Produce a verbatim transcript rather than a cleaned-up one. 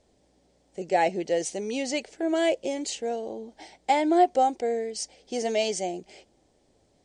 The guy who does the music for my intro and my bumpers, he's amazing.